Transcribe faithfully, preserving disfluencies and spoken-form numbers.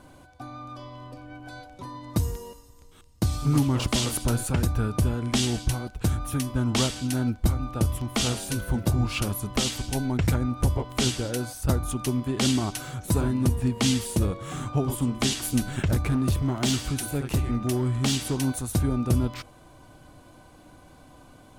Nur mal Spaß beiseite, der Leopard zwingt den rappenden Panther zum Fressen von Kuhscheiße. Dazu braucht man keinen Pop-Up-Filter, er ist halt so dumm wie immer. Seine Devise, Hose und Wichsen, er kann nicht mal einen Freestyle kicken. Wohin soll uns das führen, deine